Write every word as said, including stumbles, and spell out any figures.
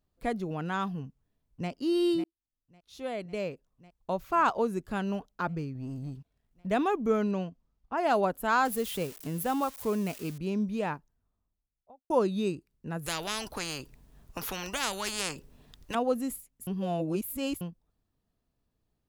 kagye wɔn ahom na ii kyerɛ dɛ ɔfa a ozika no abawie. Dɛm bere no ɔyɛ wɔtaa dze hwɛ ndzɛmba koro na ebien bi a ɔkɔɔ yie na dza wankɔ yie mfomdo a wɔyɛ na wɔdze ho wɔ siesie